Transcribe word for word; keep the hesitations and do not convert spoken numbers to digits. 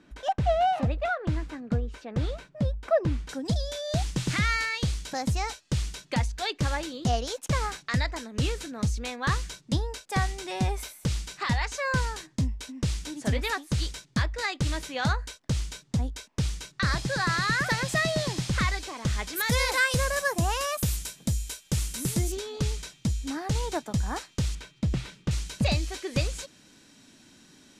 それでは皆さんご一緒にニコニコにはーい、ブシュ賢い可愛いエリーチカ。あなたのミューズの推しメンはリンちゃんです。はらしょー、うんうん、それでは次アクアいきますよ。はい、アクアサンシャイン春から始まるスライドルブです。スリーマーメイドとか全速前進